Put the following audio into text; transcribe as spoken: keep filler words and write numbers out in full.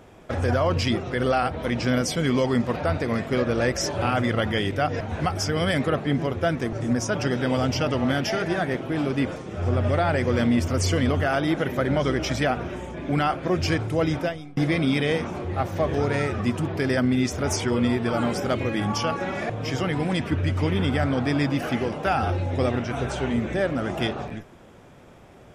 Da oggi per la rigenerazione di un luogo importante come quello della ex Avirra a Gaeta, ma secondo me è ancora più importante il messaggio che abbiamo lanciato come Lancia Latina, che è quello di collaborare con le amministrazioni locali per fare in modo che ci sia una progettualità in divenire a favore di tutte le amministrazioni della nostra provincia. Ci sono i comuni più piccolini che hanno delle difficoltà con la progettazione interna perché